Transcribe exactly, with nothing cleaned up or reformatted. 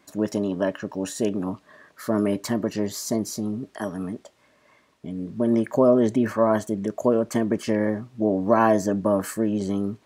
with an electrical signal from a temperature sensing element. And when the coil is defrosted, the coil temperature will rise above freezing